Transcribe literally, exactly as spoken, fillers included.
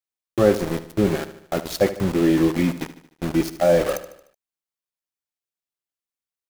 President Tuna had a secondary religion in this era.